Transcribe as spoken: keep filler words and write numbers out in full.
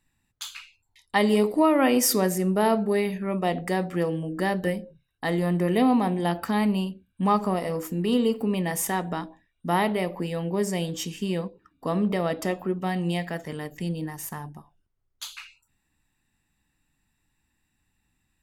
Aliyekuwa rais wa Zimbabwe Robert Gabriel Mugabe aliondolewa mamlakani mwaka wa elfu mbili kumi na saba baada ya kuiongoza nchi hiyo kwa muda wa takriban miaka thelathini na saba.